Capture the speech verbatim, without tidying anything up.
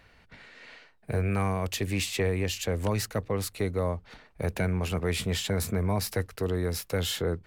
No oczywiście jeszcze Wojska Polskiego, ten można powiedzieć nieszczęsny mostek, który jest też